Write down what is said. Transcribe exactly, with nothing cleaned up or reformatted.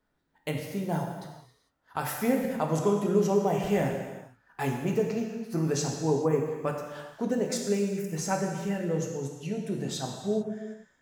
and thin out. I feared I was going to lose all my hair. I immediately threw the shampoo away, but couldn't explain if the sudden hair loss was due to the shampoo